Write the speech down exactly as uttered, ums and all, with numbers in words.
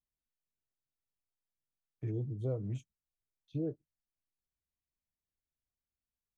İyi, güzelmiş. Ki